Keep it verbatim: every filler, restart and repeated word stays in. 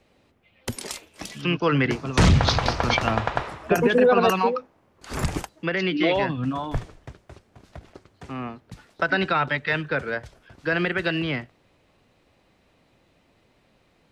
सुन call मेरी कर दिया ट्रिपल वाला नॉक मेरे नीचे एक है। नो हां पता नहीं कहां पे कैंप कर रहा है। गन मेरे पे गन नहीं है।